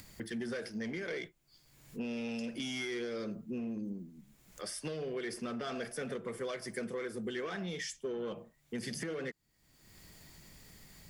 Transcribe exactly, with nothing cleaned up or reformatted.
быть обязательной мерой и основывались на данных Центра профилактики и контроля заболеваний, что инфицирование